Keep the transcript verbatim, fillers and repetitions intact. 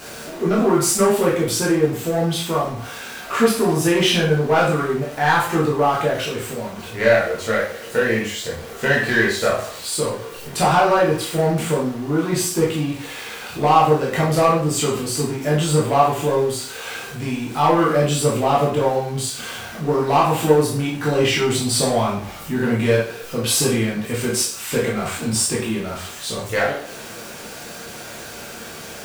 In other words, snowflake obsidian forms from crystallization and weathering after the rock actually formed. Yeah, that's right. Very interesting. Very curious stuff. So, to highlight, it's formed from really sticky lava that comes out of the surface. So the edges of lava flows, the outer edges of lava domes, where lava flows meet glaciers and so on, you're going to get obsidian if it's thick enough and sticky enough. So yeah.